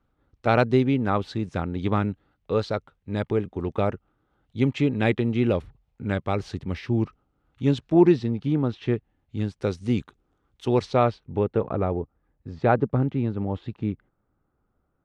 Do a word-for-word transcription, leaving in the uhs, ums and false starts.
تارا دیوی ناوٕ سۭتۍ زاننہٕ یِوان، ٲس اکھ نیپٲلی گلوکار یِم چھِ نائٹنجیل آف نیپال سۭتۍ مشہوٗر، یِہنٛز پوٗرٕ زِندگی منٛز چھےٚ یِہنٛز تصدیٖق ژور ساس بٲتھو علاوٕ زِیٛادٕ پَہن چھِ یِہنٛز موسیقی